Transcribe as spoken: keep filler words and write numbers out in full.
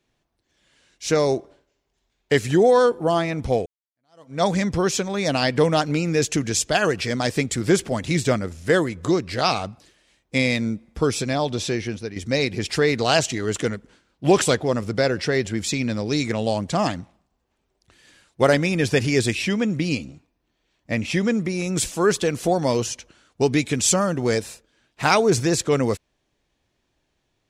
So if you're Ryan Poles, I don't know him personally, and I do not mean this to disparage him. I think to this point he's done a very good job in personnel decisions that he's made. His trade last year is going to looks like one of the better trades we've seen in the league in a long time. What I mean is that he is a human being, and human beings first and foremost will be concerned with how is this going to affect.